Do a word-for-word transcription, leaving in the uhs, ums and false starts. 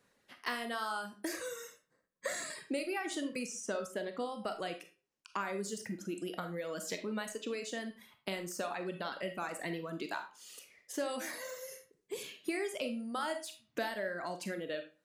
And uh, maybe I shouldn't be so cynical, but like I was just completely unrealistic with my situation. And so I would not advise anyone do that. So here's a much better alternative.